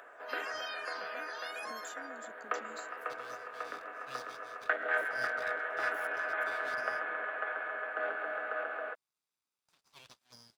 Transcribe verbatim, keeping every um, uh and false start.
Включи музыку джаз.